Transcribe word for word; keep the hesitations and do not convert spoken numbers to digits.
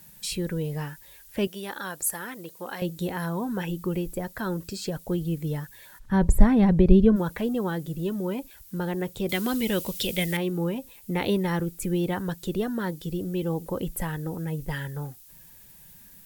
Ciũrwega. Bengi ya Absa nĩkuo aingĩ ao mahingũrĩte akaunti cia kũigithia. Absa yambĩrĩirio mwaka-inĩ wa ngiri ĩmwe magana kenda ma mĩrongo kenda na ĩmwe na ĩna aruti wĩra makĩria ma ngiri mĩrongo ĩtano na ithano.